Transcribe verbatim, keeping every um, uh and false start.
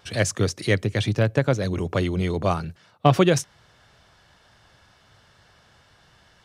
eszközt értékesítettek az Európai Unióban. A fogyaszt